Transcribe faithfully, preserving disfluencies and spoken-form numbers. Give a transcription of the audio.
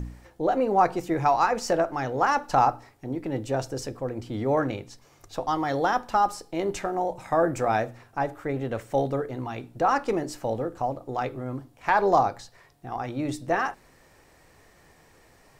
Let me walk you through how I've set up my laptop, and you can adjust this according to your needs. So on my laptop's internal hard drive, I've created a folder in my Documents folder called Lightroom Catalogs. Now I use that